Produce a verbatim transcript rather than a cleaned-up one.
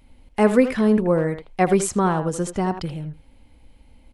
Every kind word, every smile was a stab to him.